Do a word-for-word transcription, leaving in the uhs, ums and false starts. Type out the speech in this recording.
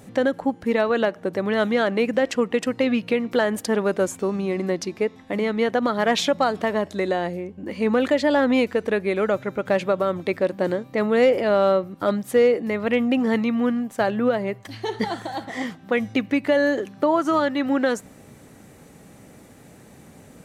त्यांना खूप फिरावं लागतं. त्यामुळे आम्ही अनेकदा छोटे छोटे वीकेंड प्लॅन्स ठरवत असतो, मी आणि नचिकेत. आणि आम्ही आता महाराष्ट्र पालथा घातलेला आहे. हेमलकशाला आम्ही एकत्र गेलो डॉक्टर प्रकाश बाबा आमटे करताना. त्यामुळे आमचे नेव्हर एंडिंग हनीमून चालू आहेत. पण टिपिकल तो जो हनीमून असतो